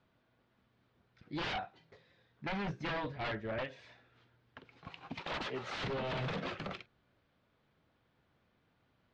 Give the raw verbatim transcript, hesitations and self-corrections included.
Yeah, this is the old hard drive. It's uh,